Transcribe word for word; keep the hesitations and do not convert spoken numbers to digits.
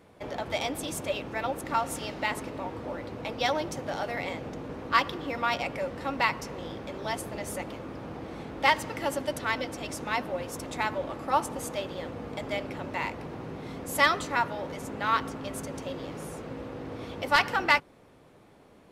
of the N C State Reynolds Coliseum basketball court and yelling to the other end, I can hear my echo come back to me in less than a second. That's because of the time it takes my voice to travel across the stadium and then come back. Sound travel is not instantaneous. If I come back